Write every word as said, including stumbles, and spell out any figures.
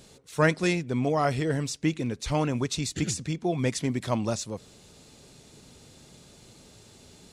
frankly, the more I hear him speak and the tone in which he speaks to people makes me become less of a